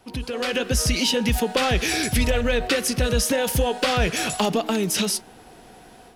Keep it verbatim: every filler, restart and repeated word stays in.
Du der Rider bist, zieh ich an dir vorbei. Wie dein Rap, der zieht an der Snare vorbei. Aber eins hast